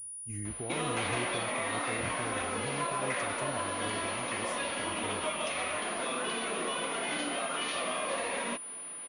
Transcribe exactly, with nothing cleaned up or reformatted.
如果你去到大埔嘅華興街，就真係要揾個時間去。